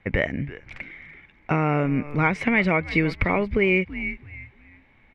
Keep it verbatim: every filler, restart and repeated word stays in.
been? Um, last time I talked to you was probably